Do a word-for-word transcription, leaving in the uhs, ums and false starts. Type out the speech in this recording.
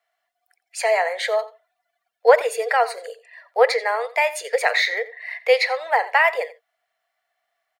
萧亚文说，我得先告诉你，我只能待几个小时，得乘晚八点。